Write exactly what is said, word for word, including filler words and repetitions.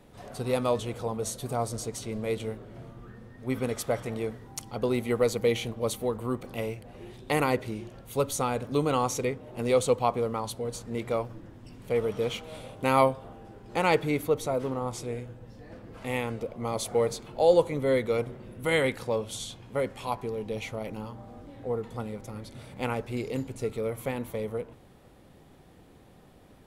To the M L G Columbus two thousand sixteen Major, we've been expecting you. I believe your reservation was for Group A, N I P, Flipside, Luminosity, and the oh-so-popular Mousesports, Nico, favorite dish. Now, N I P, Flipside, Luminosity, and Mousesports, all looking very good, very close, very popular dish right now. Ordered plenty of times. N I P in particular, fan favorite.